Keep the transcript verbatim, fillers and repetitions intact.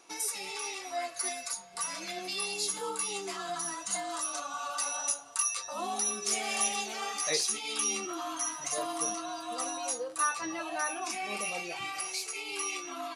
सेवक धन विष्णु विधाता ओम जय लक्ष्मी माता। पापा ने बुला लो।